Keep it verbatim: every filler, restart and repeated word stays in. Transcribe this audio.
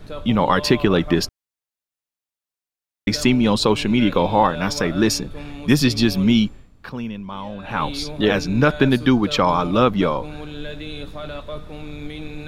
you know, articulate this. They see me on social media go hard, and I say, listen, this is just me cleaning my own house. It has nothing to do with y'all. I love y'all.